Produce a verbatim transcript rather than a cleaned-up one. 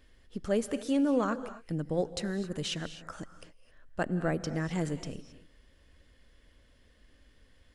He placed the key in the lock, and the bolt turned with a sharp click. Button-Bright did not hesitate.